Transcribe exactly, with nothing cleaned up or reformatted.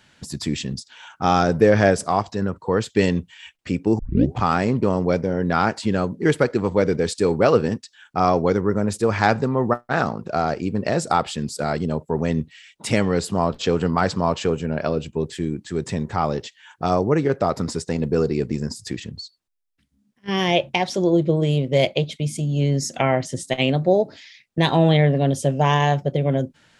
institutions. Uh, there has often, of course, been people who opined on whether or not, you know, irrespective of whether they're still relevant, uh, whether we're going to still have them around, uh, even as options, uh, you know, for when Tamara's small children, my small children are eligible to to attend college. Uh, what are your thoughts on sustainability of these institutions? I absolutely believe that H B C Us are sustainable. Not only are they going to survive, but they're going to